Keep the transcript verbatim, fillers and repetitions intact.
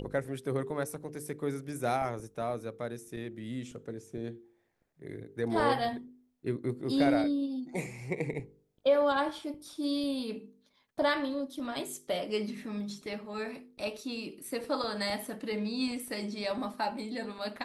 qualquer filme de terror começa a acontecer coisas bizarras e tal, e aparecer bicho, aparecer eh, demônio Cara, e o o- o caralho. e eu acho que, pra mim, o que mais pega de filme de terror é que você falou, né, essa premissa de é uma família numa